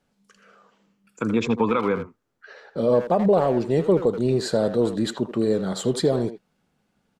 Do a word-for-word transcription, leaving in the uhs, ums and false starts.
Srdečne pozdravujem. Pán Blaha, už niekoľko dní sa dosť diskutuje na sociálnych